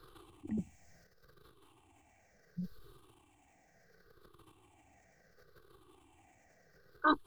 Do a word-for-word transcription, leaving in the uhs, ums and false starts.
あ、